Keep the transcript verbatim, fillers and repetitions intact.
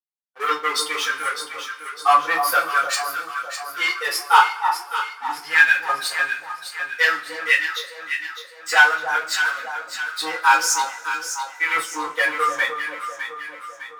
railway स्टेशनहरू Amritsar junction ASI Ludhiana junction एलजीएच Jalandhar JRC Firozpur cantonment